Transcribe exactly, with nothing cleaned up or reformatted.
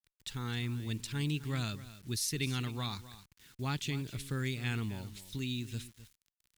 time when Tiny Grub was sitting on a rock, watching a furry animal flee the